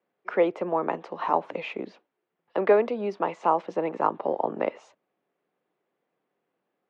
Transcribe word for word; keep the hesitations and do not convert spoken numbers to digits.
creating more mental health issues. I'm going to use myself as an example on this.